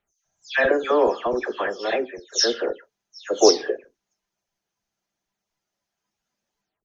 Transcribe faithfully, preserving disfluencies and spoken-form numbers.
I don't know how to find life in the desert, the boy said.